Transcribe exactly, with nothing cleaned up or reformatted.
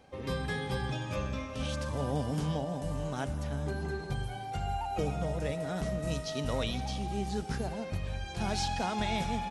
人もまた己が道の一里塚確かめ